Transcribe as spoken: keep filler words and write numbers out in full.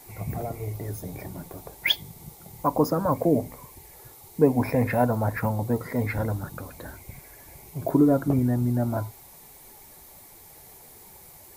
ngaphakameni ezinhle madoda. Makhosi amakhulu, bekuhle njalo majongo, bekuhle njalo madoda. Ngikhulula kunina mina mama.